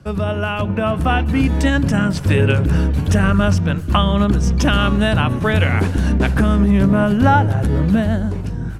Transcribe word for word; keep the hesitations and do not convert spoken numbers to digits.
If I logged off, I'd be ten times fitter. The time I spend on them is time that I fritter. Now come hear my la-la lament.